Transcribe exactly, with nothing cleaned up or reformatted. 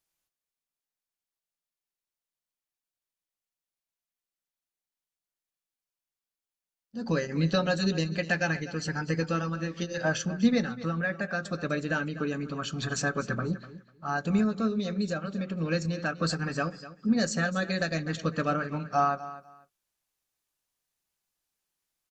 দেখো, এমনি তো আমরা যদি ব্যাংকের টাকা রাখি তো সেখান থেকে তো আর আমাদেরকে আহ, সুদ দিবে না। তো আমরা একটা কাজ করতে পারি, যেটা আমি করি, আমি তোমার সঙ্গে সেটা শেয়ার করতে পারি। আহ তুমি হয়তো তুমি এমনি যাও না, তুমি একটু নলেজ নিয়ে তারপর সেখানে যাও। তুমি না শেয়ার মার্কেটে টাকা ইনভেস্ট করতে পারো এবং আহ